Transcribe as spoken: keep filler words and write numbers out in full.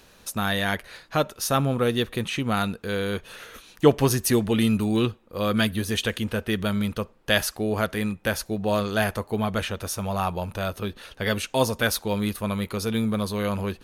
használják. Hát számomra egyébként simán ö, jobb pozícióból indul a meggyőzés tekintetében, mint a Tesco. Hát én Tesco-ban lehet, akkor már be se teszem a lábam. Tehát, hogy legalábbis az a Tesco, ami itt van a mi közelünkben, az olyan, hogy